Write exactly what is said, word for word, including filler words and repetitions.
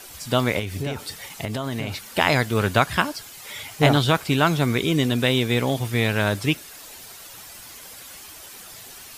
dan weer even dipt. Ja. En dan ineens ja. keihard door het dak gaat. En ja. dan zakt hij langzaam weer in en dan ben je weer ongeveer uh, drie